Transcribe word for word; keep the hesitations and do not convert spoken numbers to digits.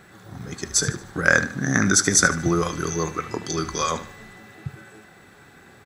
I'll make it say red. And in this case I have blue. I'll do a little bit of a blue glow.